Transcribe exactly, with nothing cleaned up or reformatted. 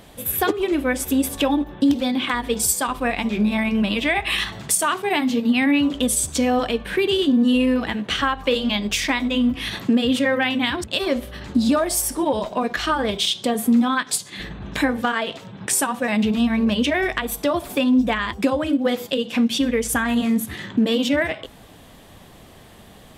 Some universities don't even have a software engineering major. Software engineering is still a pretty new and popping and trending major right now. If your school or college does not provide software engineering major, I still think that going with a computer science major